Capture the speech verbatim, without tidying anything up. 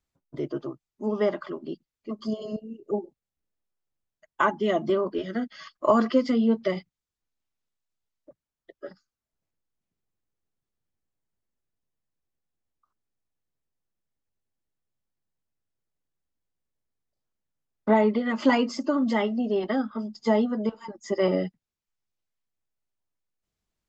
दे दो दो, वो मैं रख लूंगी क्योंकि वो आधे आधे हो गए है ना। और क्या चाहिए होता है? फ्राइडे ना, फ्लाइट से तो हम जा ही नहीं रहे ना, हम जा ही वंदे भारत से रहे हैं।